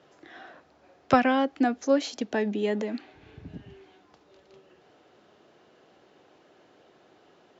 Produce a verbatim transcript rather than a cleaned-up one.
Парад на площади Победы.